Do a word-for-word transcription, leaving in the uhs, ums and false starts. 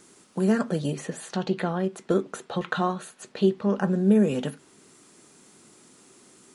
without the use of study guides, books, podcasts, people, and the myriad of